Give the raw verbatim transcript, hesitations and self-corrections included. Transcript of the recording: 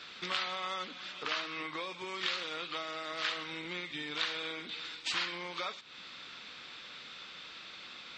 من رنگ و بوی غم میگیره تو